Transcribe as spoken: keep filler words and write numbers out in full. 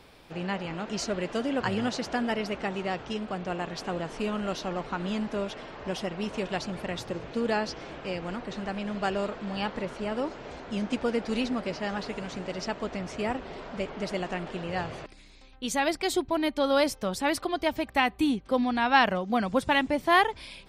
Ordinaria, ¿no? Y sobre todo hay unos estándares de calidad aquí en cuanto a la restauración, los alojamientos, los servicios, las infraestructuras, eh, bueno, que son también un valor muy apreciado y un tipo de turismo que es además el que nos interesa potenciar de, desde la tranquilidad. ¿Y sabes qué supone todo esto? ¿Sabes cómo te afecta a ti como navarro? Bueno, pues para empezar,